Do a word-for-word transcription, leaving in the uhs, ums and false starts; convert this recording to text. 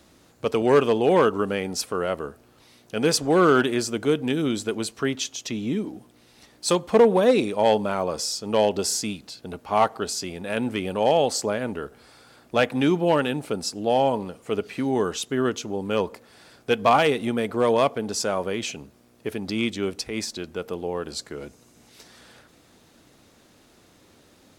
But the word of the Lord remains forever. And this word is the good news that was preached to you. So put away all malice and all deceit and hypocrisy and envy and all slander. Like newborn infants, long for the pure spiritual milk, that by it you may grow up into salvation, if indeed you have tasted that the Lord is good.